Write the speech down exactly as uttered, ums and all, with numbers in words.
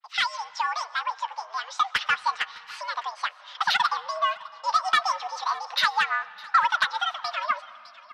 蔡依林九令来为这部电影量身打造现场亲爱的对象，而且他的 M V 呢，也跟一般电影主题曲的 M V 不太一样哦。哦，我这感觉真的是非常用心。